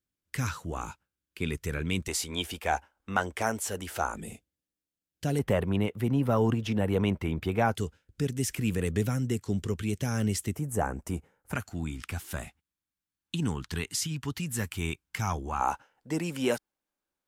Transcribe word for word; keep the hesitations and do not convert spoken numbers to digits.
kahwa, che letteralmente significa mancanza di fame. Tale termine veniva originariamente impiegato per descrivere bevande con proprietà anestetizzanti, fra cui il caffè. Inoltre si ipotizza che kahwa derivi a